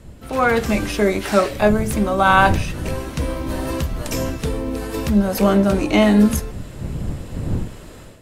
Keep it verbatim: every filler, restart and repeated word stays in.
Fourth, make sure you coat every single lash and those ones on the ends.